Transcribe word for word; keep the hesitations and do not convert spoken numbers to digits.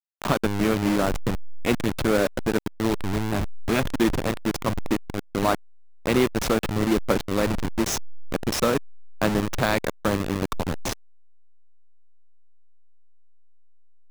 kind of new and you guys can enter into a, a bit of a rule to win them. We have to do to enter this competition is to like any of the social media posts relating to this episode and then tag a friend in the comments.